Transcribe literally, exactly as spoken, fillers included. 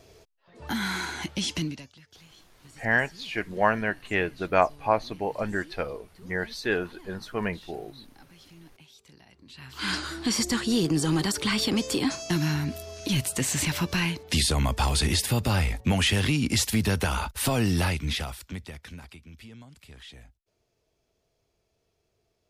Ich bin wieder glücklich. Parents should warn their kids about possible undertow near sieves in swimming pools. Es ist doch jeden Sommer das Gleiche mit dir. Aber jetzt ist es ja vorbei. Die Sommerpause ist vorbei. Mon Chéri ist wieder da. Voll Leidenschaft mit der knackigen Piemont-Kirsche.